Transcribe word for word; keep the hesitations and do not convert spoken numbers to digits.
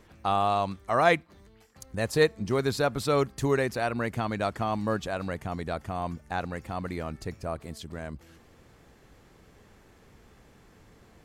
Um, all right. That's it. Enjoy this episode. Tour dates, adam ray comedy dot com. Merch, adam ray comedy dot com. Adam Ray Comedy on TikTok, Instagram.